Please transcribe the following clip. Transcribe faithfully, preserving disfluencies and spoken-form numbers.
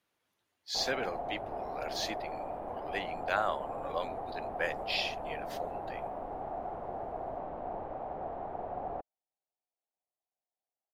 Several people are sitting or laying down on a long wooden bench near a fountain.